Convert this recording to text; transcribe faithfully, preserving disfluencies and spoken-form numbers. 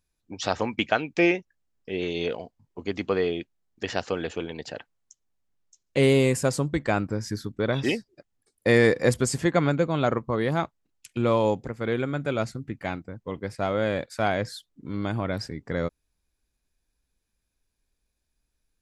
¿Un sazón picante? Eh, o, o qué tipo de, de sazón le suelen echar? Eh, sazón picante, si ¿Sí? supieras. Eh, específicamente con la ropa vieja, lo preferiblemente lo hacen picante, porque sabe, o sea, es mejor así, creo.